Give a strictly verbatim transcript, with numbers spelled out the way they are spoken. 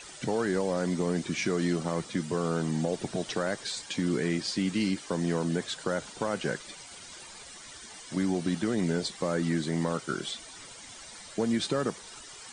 tutorial, I'm going to show you how to burn multiple tracks to a C D from your Mixcraft project. We will be doing this by using markers. When you start a